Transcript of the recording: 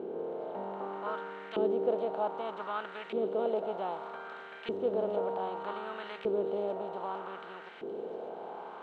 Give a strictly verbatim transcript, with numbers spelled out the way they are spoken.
और ताजी करके खाते हैं। जवान बेटियां कहाँ लेके जाएं, किसके घर में बैठाएं, गलियों में लेके बैठे हैं अभी जवान बेटियों को।